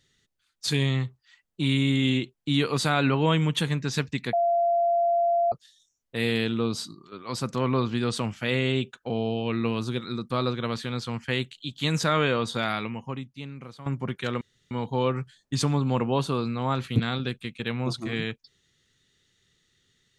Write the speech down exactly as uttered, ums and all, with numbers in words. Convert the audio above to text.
Sí. Y, y, o sea, luego hay mucha gente escéptica. eh, los, o sea, todos los videos son fake o los, gra- todas las grabaciones son fake. Y quién sabe, o sea, a lo mejor y tienen razón porque a lo mejor y somos morbosos, ¿no? Al final de que queremos Ujú. que